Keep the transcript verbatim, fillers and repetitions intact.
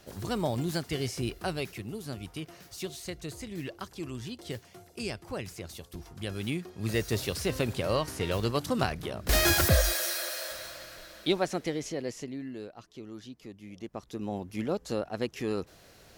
vraiment nous intéresser avec nos invités sur cette cellule archéologique et à quoi elle sert surtout. Bienvenue, vous êtes sur C F M Cahors, c'est l'heure de votre mag. Et on va s'intéresser à la cellule archéologique du département du Lot avec euh,